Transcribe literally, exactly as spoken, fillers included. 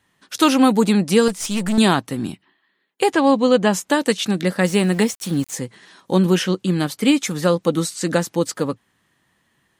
Что же мы будем делать с ягнятами?» Этого было достаточно для хозяина гостиницы. Он вышел им навстречу, взял под узцы господского